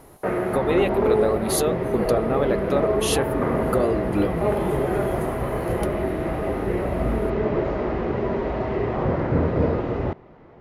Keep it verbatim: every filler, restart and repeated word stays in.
Comedia que protagonizó junto al novel actor Jeff Goldblum.